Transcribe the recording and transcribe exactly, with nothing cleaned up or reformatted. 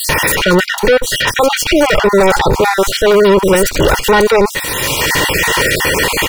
from Cambridge, and a student in law at Royal Free University of London.